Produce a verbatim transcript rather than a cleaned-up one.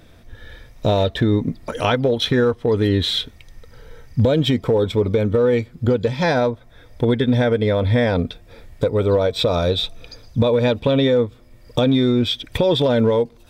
Uh, to eye bolts here for these bungee cords would have been very good to have, but we didn't have any on hand that were the right size. But we had plenty of unused clothesline rope,